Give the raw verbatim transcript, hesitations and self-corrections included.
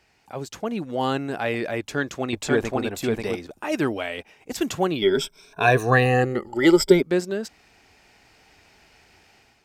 I was twenty-one. I, I turned twenty-two, I think, within a few days. Either way, it's been twenty years. I've ran real estate business.